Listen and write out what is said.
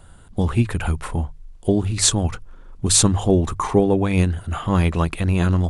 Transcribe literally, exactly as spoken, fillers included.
All he could hope for, all he sought, was some hole to crawl away in and hide like any animal.